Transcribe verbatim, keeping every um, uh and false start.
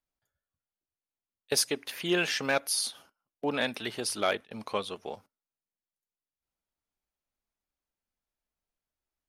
Es gibt viel Schmerz, unendliches Leid im Kosovo.